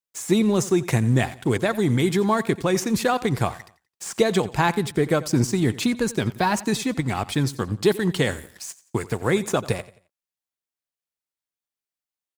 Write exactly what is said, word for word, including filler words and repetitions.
Seamlessly connect with every major marketplace and shopping cart. Schedule package pickups and see your cheapest and fastest shipping options from different carriers with the rates up to